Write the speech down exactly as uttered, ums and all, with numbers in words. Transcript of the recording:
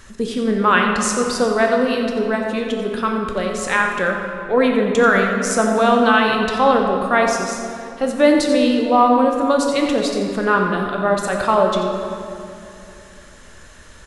The human mind slips so readily into the refuge of the commonplace after, or even during, some well-nigh intolerable crisis has been to me long one of the most interesting phenomena of our psychology.